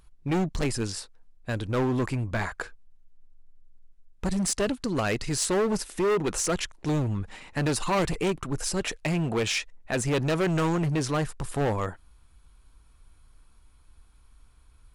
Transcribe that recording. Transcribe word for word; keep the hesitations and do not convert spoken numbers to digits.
new places, and no looking back. But instead of delight, his soul was filled with such gloom, and his heart ached with such anguish as he had never known in his life before.